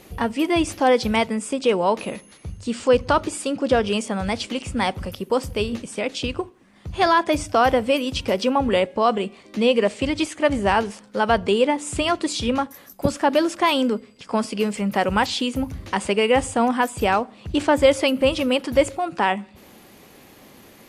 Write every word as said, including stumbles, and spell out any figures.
A vida e história de Madden C J Walker, que foi top cinco de audiência no Netflix na época que postei esse artigo, relata a história verídica de uma mulher pobre, negra, filha de escravizados, lavadeira, sem autoestima, com os cabelos caindo, que conseguiu enfrentar o machismo, a segregação racial e fazer seu empreendimento despontar.